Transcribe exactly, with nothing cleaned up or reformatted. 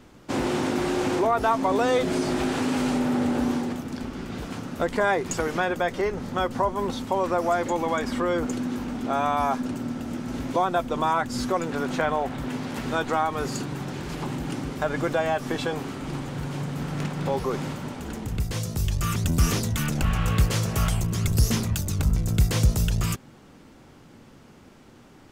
Lined up my leads. Okay, so we made it back in, no problems. Followed that wave all the way through. Uh, lined up the marks, got into the channel, no dramas. Had a good day out fishing, all good.